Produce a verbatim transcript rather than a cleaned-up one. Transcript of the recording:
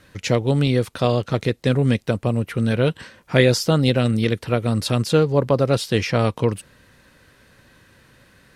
Հռչակումը եւ քաղաքակետներու մեկնաբանությունները Հայաստան-Իրան էլեկտրական ցանցը, որ պատրաստ է շահագործել